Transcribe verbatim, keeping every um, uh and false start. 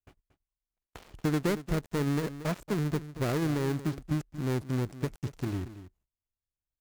Chirodot hat seine erste Hundertdreiundneunzig bis neunzehnhundertvierzig gelebt.